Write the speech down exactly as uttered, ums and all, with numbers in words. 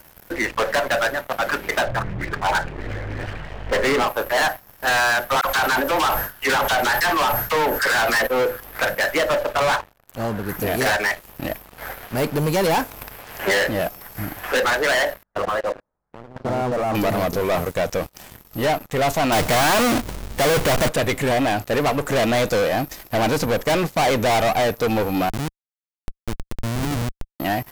disebutkan katanya bagus kita di depan. Jadi maksud saya eh, pelaksanaan itu dilaksanakan waktu gerhana itu terjadi atau setelah? Oh begitu ya. Gerhana. Ya. Baik demikian ya. Ya. Ya. Terima kasih ya. Assalamualaikum. Assalamualaikum warahmatullahi wabarakatuh. Ya dilaksanakan kalau sudah terjadi gerhana. Jadi waktu gerhana itu ya. Yang disebutkan fa idza ra'aitumuhuma. Ya.